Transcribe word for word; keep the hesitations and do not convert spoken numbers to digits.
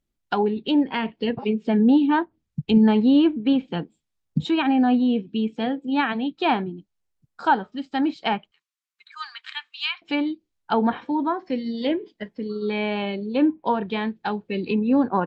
أو ال inactive بنسميها النايف بي سيلز. شو يعني نايف بي سيلز؟ يعني كامنة، خلص لسه مش active، بتكون متخبية في ال أو محفوظة في الليمف في الليمف أورجانز أو في الإميون أورجانز.